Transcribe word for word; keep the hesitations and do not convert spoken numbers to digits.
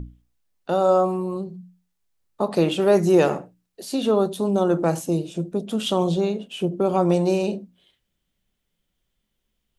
Euh, ok, je vais dire, si je retourne dans le passé, je peux tout changer, je peux ramener